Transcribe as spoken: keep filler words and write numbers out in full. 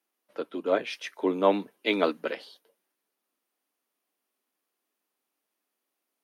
Datudaist cul nom Engelbrecht.